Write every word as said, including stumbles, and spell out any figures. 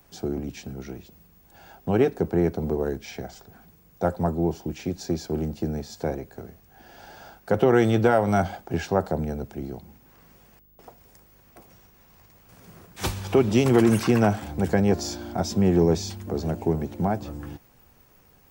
свою личную жизнь, но редко при этом бывают счастливы. Так могло случиться и с Валентиной Стариковой, которая недавно пришла ко мне на прием. В тот день Валентина, наконец, осмелилась познакомить мать